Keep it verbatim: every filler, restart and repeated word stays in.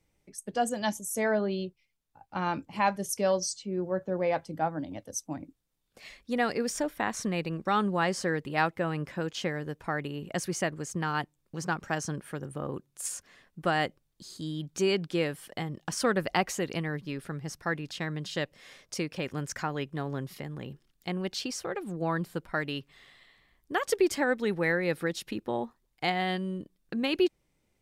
but doesn't necessarily um, have the skills to work their way up to governing at this point. You know, it was so fascinating. Ron Weiser, the outgoing co-chair of the party, as we said, was not was not present for the votes, but he did give an, a sort of exit interview from his party chairmanship to Caitlin's colleague Nolan Finley, in which he sort of warned the party not to be terribly wary of rich people and maybe